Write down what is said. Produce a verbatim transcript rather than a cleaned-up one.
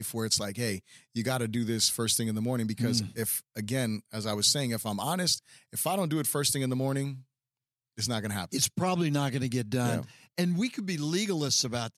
where it's like, hey, you got to do this first thing in the morning because mm. if, again, as I was saying, if I'm honest, if I don't do it first thing in the morning, it's not going to happen. It's probably not going to get done. Yeah. And we could be legalists about